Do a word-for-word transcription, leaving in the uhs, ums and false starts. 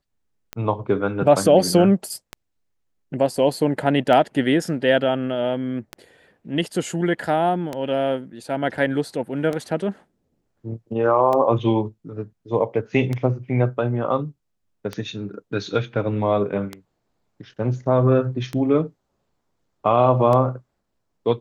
noch gewendet Warst du auch eigentlich, so ne? ein, warst du auch so ein Kandidat gewesen, der dann ähm, nicht zur Schule kam oder ich sag mal keine Lust auf Unterricht hatte? Ja, also äh, so ab der zehnten Klasse fing das bei mir an, dass ich des Öfteren mal ähm, geschwänzt habe, die Schule. Aber Gott